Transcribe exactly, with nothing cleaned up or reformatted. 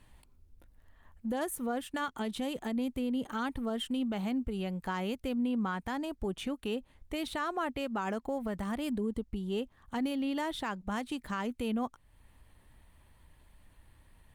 દસ વર્ષના અજય અને તેની આઠ વર્ષની બહેન પ્રિયંકાએ તેમની માતાને પૂછ્યું કે તે શા માટે બાળકો વધારે દૂધ પીએ અને લીલા શાકભાજી ખાય તેનો